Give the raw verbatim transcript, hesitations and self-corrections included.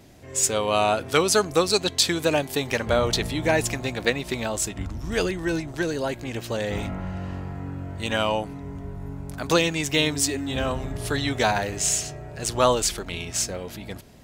So uh, those are those are the two that I'm thinking about. If you guys can think of anything else that you'd really, really, really like me to play, you know, I'm playing these games, you know, for you guys as well as for me. So if you can